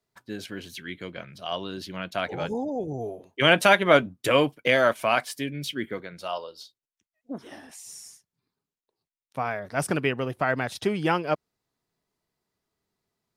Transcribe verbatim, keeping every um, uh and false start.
versus Rico Gonzalez. You want to talk about? Ooh. You want to talk about dope era Fox students? Rico Gonzalez. Yes. Fire. That's going to be a really fire match. Two young up.